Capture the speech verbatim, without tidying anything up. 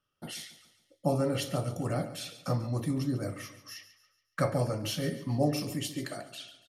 Poden estar decorats amb motius diversos, que poden ser molt sofisticats.